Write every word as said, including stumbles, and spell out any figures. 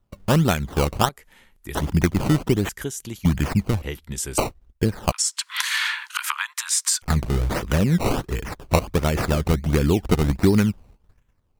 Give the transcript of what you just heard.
Online-Vortrag, der sich mit der Geschichte des christlich-jüdischen Verhältnisses befasst. Referent ist Andreas Renz, er ist Fachbereichsleiter Dialog der Religionen